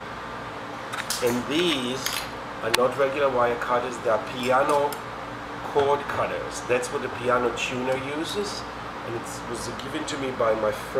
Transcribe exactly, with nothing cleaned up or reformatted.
And these are not regular wire cutters, they are piano cord cutters. That's what the piano tuner uses, and it was given to me by my friend.